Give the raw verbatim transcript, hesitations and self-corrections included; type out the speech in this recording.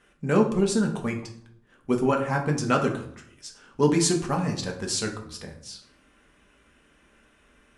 No person acquainted with what happens in other countries will be surprised at this circumstance.